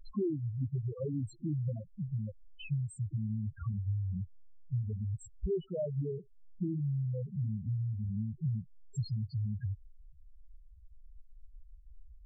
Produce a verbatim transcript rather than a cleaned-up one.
school because they always feel that the chance of being coming in. And the postgraduate, feeling that you need to be